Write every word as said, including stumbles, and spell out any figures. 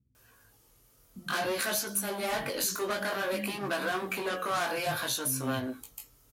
Harri-jasotzaileak esku bakarrarekin berrehun kiloko harria jaso zuen.